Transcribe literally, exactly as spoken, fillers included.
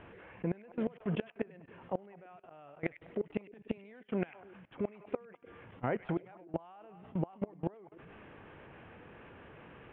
And then this is what's projected in only about, uh, I guess, fourteen, fifteen years from now, twenty thirty. All right, so we have a lot of, lot more growth